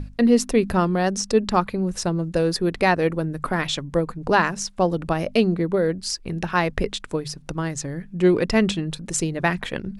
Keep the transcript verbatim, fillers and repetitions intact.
and his three comrades stood talking with some of those who had gathered when the crash of broken glass, followed by angry words in the high-pitched voice of the miser, drew attention to the scene of action.